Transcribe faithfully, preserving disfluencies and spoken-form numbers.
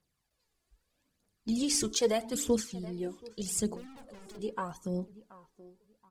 Gli succedette suo figlio, il secondo conte di Atholl.